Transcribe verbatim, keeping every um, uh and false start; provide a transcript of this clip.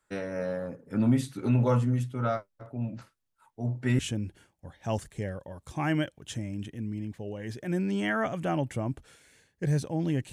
É, eu não misturo, eu não gosto de misturar com o peixe or healthcare or climate change in meaningful ways. And in the era of Donald Trump, it has only